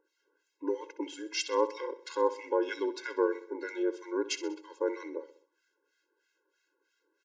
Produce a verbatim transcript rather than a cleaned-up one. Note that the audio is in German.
Nord- und Südstar tra trafen bei Yellow Tavern in der Nähe von Richmond aufeinander.